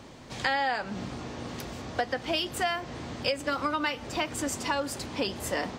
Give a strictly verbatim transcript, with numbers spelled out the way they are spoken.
Um, but the pizza is going, we're going to make Texas toast pizza.